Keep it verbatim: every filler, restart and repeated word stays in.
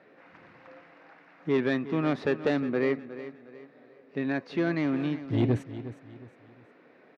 Il ventuno settembre le Nazioni Unite